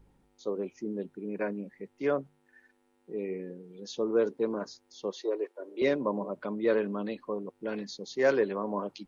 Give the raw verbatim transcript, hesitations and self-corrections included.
sobre el fin del primer año de gestión, eh, resolver temas sociales también. Vamos a cambiar el manejo de los planes sociales, le vamos a quitar